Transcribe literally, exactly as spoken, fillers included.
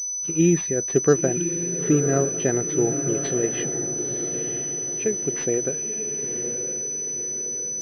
easier to prevent female genital mutilation. Job would say that